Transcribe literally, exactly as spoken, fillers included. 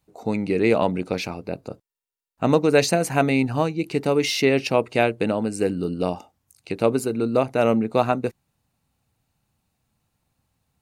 کنگره آمریکا شهادت داد. اما گذشته از همه اینها یک کتاب شعر چاپ کرد به نام ظل الله. کتاب ظل الله در آمریکا هم به